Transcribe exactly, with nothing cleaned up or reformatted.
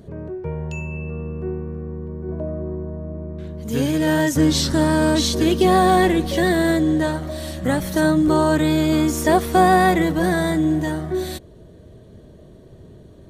دل از عشقش دگر کندم، رفتم بار سفر بندم.